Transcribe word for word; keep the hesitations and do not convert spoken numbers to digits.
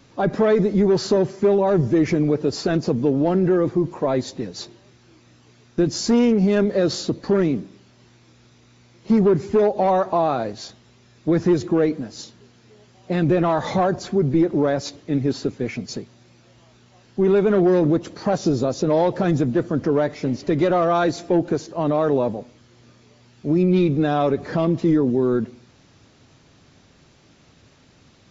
I pray that you will so fill our vision with a sense of the wonder of who Christ is, that seeing him as supreme, he would fill our eyes with his greatness, and then our hearts would be at rest in his sufficiency. We live in a world which presses us in all kinds of different directions to get our eyes focused on our level. We need now to come to your word